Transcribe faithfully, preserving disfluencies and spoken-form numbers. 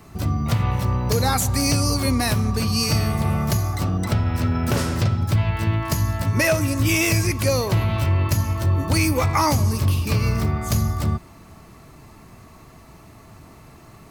but I still remember you. A million years ago, we were only kids.